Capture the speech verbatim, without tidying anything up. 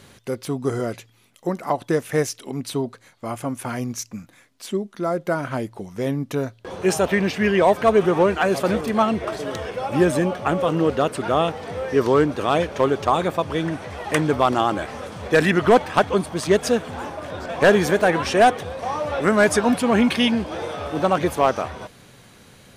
dazu gehört. Und auch der Festumzug war vom Feinsten. Zugleiter Heiko Wente. Ist natürlich eine schwierige Aufgabe. Wir wollen alles vernünftig machen. Wir sind einfach nur dazu da. Wir wollen drei tolle Tage verbringen. Ende Banane. Der liebe Gott hat uns bis jetzt herrliches Wetter beschert. Und wenn wir jetzt den Umzug noch hinkriegen, und danach geht's weiter.